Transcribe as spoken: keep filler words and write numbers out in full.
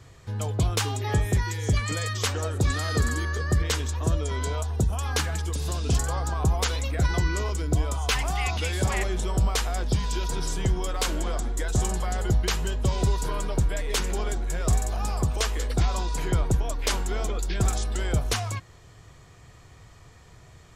No underwear, black skirt, not a lick of penis under there. Gangsta from the start, my heart ain't got no love in there. They always on my I G just to see what I wear. Got somebody big bent over from the back and pull it hell. Fuck it, I don't care. Fuck, I'm better than I spare.